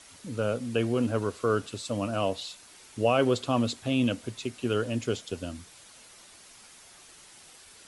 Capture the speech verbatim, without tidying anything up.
that they wouldn't have referred to someone else. Why was Thomas Paine a particular interest to them?